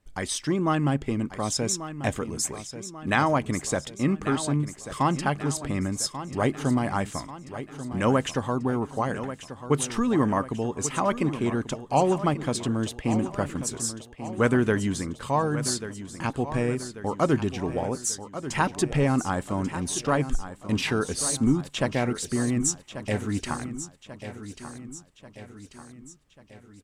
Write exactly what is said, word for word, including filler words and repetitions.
I streamlined my payment process effortlessly. Now I can accept in-person, contactless payments right from my iPhone. No extra hardware required. What's truly remarkable is how I can cater to all of my customers' payment preferences. Whether they're using cards, Apple Pay, or other digital wallets, Tap to Pay on iPhone and Stripe ensure a smooth checkout experience every time. Every time. Every time.